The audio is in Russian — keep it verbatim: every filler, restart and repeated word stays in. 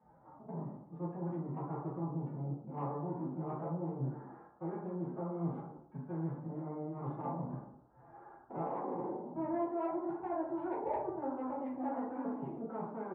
За то время, пока сотрудники работают на таможне, поверьте, они становятся специалистами универсалами. Для этого будут ставить уже опытных, вы хотите сказать? Это, это не касается